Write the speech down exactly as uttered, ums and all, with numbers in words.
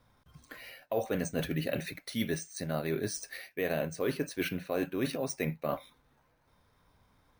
Auch wenn es natürlich ein fiktives Szenario ist, wäre ein solcher Zwischenfall durchaus denkbar.